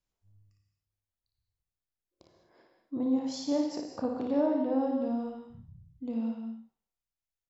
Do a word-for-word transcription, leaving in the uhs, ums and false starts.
у меня в сердце как ля ля ля ля